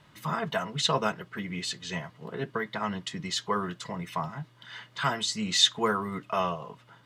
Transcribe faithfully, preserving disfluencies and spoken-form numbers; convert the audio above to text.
five down, we saw that in a previous example. It'd break down into the square root of twenty-five times the square root of